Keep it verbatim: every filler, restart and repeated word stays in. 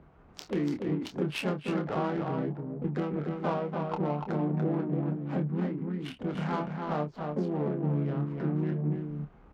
Eight, eight, the shepherd died. We got it at five o'clock in the morning. Had reached at half past four in the afternoon.